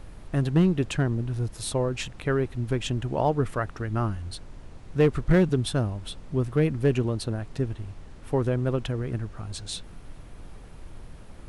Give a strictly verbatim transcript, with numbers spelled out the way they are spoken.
and being determined that the sword should carry conviction to all refractory minds, they prepared themselves, with great vigilance and activity, for their military enterprises.